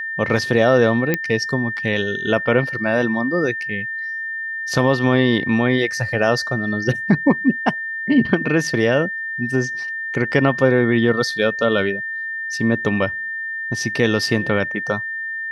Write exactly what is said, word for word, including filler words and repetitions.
o resfriado de hombre, que es como que el- la peor enfermedad del mundo, de que somos muy, muy exagerados cuando nos da un resfriado. Entonces, creo que no podré vivir yo resfriado toda la vida. Sí me tumba. Así que lo siento, gatito.